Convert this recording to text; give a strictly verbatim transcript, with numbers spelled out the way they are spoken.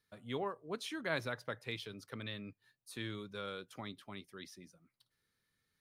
Your what's your guys' expectations coming in to the twenty twenty-three season?